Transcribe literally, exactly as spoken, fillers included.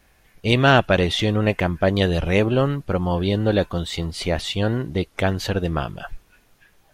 Emma apareció en una campaña de Revlon promoviendo la concienciación de cáncer de mama.